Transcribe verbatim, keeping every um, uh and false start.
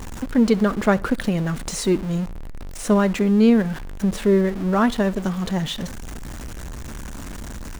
The apron did not dry quickly enough to suit me, so I drew nearer and threw it right over the hot ashes.